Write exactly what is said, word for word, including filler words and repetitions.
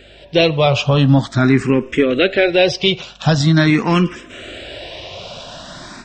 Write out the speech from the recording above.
در بخش‌های مختلف را پیاده کرده است که هزینه آن